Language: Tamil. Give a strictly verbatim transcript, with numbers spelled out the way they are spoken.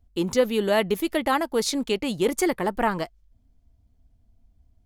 இன்டர்வியூல டிஃபிகல்ட்டான கொஸ்டின் கேட்டு எரிச்சல கெளப்புறாங்க.